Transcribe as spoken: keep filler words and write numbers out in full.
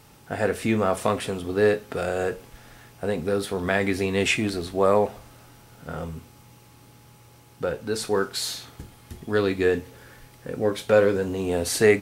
I had a few malfunctions with it, but I think those were magazine issues as well. Um, but this works really good. It works better than the uh, SIG